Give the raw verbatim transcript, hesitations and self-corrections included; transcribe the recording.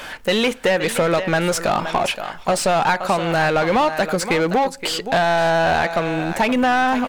Det er litt det vi føler at mennesker har. Altså, jeg kan lage mat, jeg kan skrive bok, jeg kan tegne,